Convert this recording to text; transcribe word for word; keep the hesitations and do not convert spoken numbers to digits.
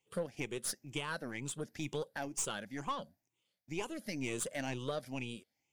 prohibits gatherings with people outside of your home. The other thing is, and I loved when he